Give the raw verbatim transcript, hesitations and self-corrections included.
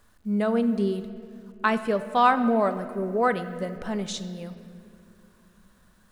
No, indeed. I feel far more like rewarding than punishing you.